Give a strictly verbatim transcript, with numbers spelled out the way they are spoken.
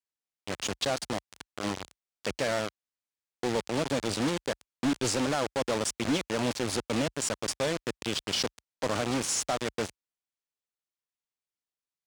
якщо чесно, таке було, ви розумієте, ніби земля уходила з-під ніг, я мусив зупинитися, постояти трішки, щоб організм став якось